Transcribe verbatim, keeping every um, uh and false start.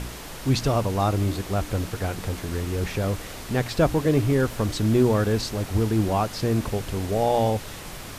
We still have a lot of music left on the Forgotten Country Radio Show. Next up, we're going to hear from some new artists like Willie Watson, Colter Wall,